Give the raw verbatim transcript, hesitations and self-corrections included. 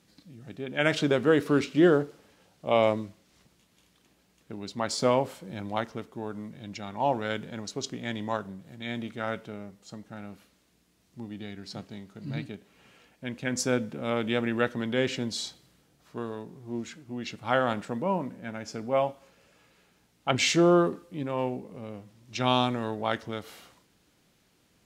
I did. And actually, that very first year, um, it was myself and Wycliffe Gordon and John Allred, and it was supposed to be Andy Martin. And Andy got uh, some kind of movie date or something, couldn't mm-hmm. make it. And Ken said, uh, do you have any recommendations for who, sh who we should hire on trombone? And I said, well, I'm sure, you know, uh, John or Wycliffe